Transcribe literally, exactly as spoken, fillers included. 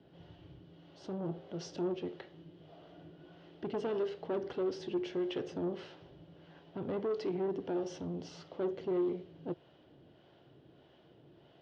somewhat nostalgic. Because I live quite close to the church itself, I'm able to hear the bell sounds quite clearly.